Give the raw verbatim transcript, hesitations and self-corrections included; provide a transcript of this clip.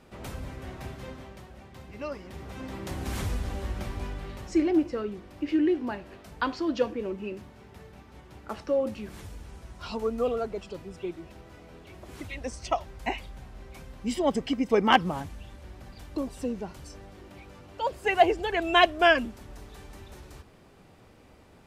You know him? See, let me tell you, if you leave Mike, I'm still jumping on him. I've told you. I will no longer get rid of this baby. I'm keeping this child. Eh? You still want to keep it for a madman? Don't say that. Don't say that, he's not a madman.